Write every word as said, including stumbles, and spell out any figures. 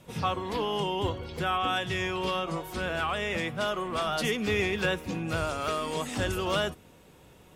الروح تعالي وارفعيها الراس، جميلتنا وحلوة